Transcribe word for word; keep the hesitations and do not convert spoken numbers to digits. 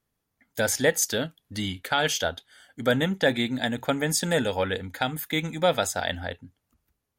Das letzte, die "Karlstadt", übernimmt dagegen eine konventionelle Rolle im Kampf gegenüber Wassereinheiten.